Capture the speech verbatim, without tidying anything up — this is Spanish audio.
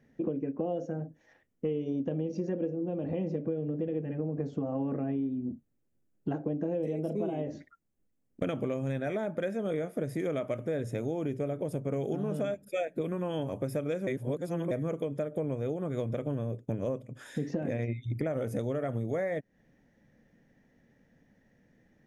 cualquier cosa. Eh, y también si se presenta una emergencia, pues uno tiene que tener como que su ahorro ahí. Las cuentas deberían Sí, dar para sí. eso. Bueno, por lo general la empresa me había ofrecido la parte del seguro y toda la cosa, pero uno Ajá, sabe, sabe que uno no, a pesar de eso, y fue que eso no- es mejor contar con los de uno que contar con los, con los otros. Y, exacto. ahí, y claro, el seguro era muy bueno.